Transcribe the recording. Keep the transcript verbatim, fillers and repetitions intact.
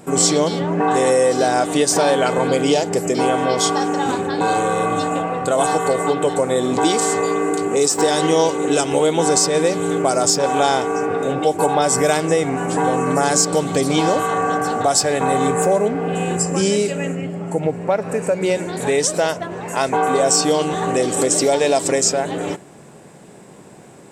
De la fiesta de la romería que teníamos eh, trabajo conjunto con el D I F. Este año la movemos de sede para hacerla un poco más grande y con más contenido. Va a ser en el Inforum, y como parte también de esta ampliación del Festival de la Fresa,